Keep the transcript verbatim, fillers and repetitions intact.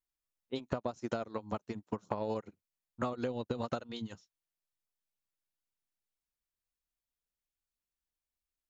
Incapacitarlos, Martín, por favor. No hablemos de matar niños.